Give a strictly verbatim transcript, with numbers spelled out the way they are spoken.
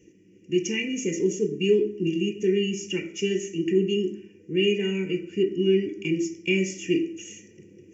The Chinese has also built military structures, including radar equipment and airstrips.